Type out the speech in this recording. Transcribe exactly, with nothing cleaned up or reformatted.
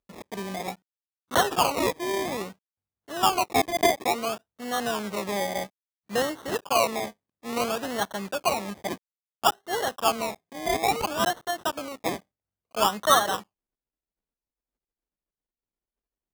esprimere. Magari mm, non lo crederete, non è un dovere, bensì come uno di mia competenza, oppure come una mia responsabilità, o ancora